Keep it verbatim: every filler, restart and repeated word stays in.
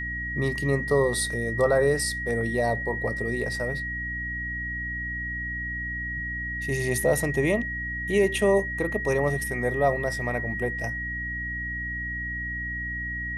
mil quinientos eh, dólares, pero ya por cuatro días, ¿sabes? Sí, sí, sí, está bastante bien. Y de hecho, creo que podríamos extenderlo a una semana completa.